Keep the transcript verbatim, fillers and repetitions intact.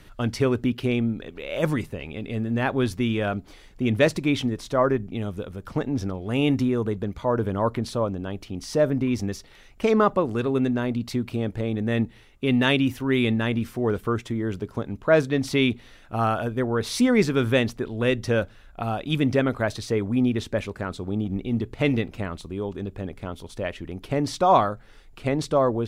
until it became everything. And and, and that was the um, the investigation that started, you know, of the, of the Clintons and a land deal they'd been part of in Arkansas in the nineteen seventies. And this came up a little in the ninety-two campaign. And then in ninety-three and ninety-four, the first two years of the Clinton presidency, uh, there were a series of events that led to uh, even Democrats to say, we need a special counsel. We need an independent counsel, the old independent counsel statute. And Ken Starr, Ken Starr was